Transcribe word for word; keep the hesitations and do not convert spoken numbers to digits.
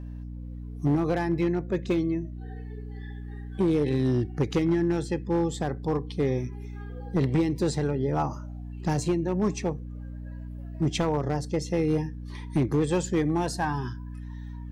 uno grande y uno pequeño, y el pequeño no se pudo usar porque el viento se lo llevaba. Está haciendo mucho, mucha borrasca ese día. Incluso subimos a